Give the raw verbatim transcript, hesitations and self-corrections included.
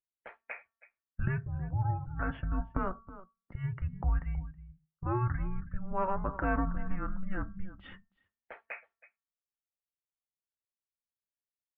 Lake Nakuru National Park tye ki godi ma ori pi mwaka ma kato milion mia abic.